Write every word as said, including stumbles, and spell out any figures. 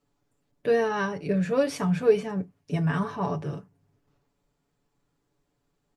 对啊，有时候享受一下也蛮好的。